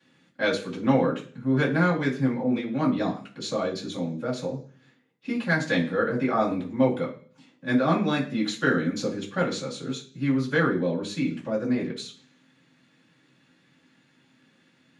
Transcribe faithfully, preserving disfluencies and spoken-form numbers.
As for de Noort, who had now with him only one yacht besides his own vessel, he cast anchor at the island of Mocha, and unlike the experience of his predecessors, he was very well received by the natives.